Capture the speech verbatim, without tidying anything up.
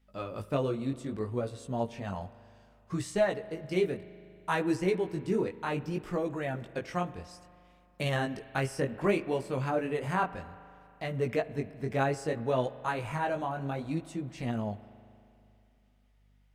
a, a fellow YouTuber who has a small channel, who said, David, I was able to do it. I deprogrammed a Trumpist. And I said, great, well, so how did it happen? And the, the, the guy said, well, I had him on my YouTube channel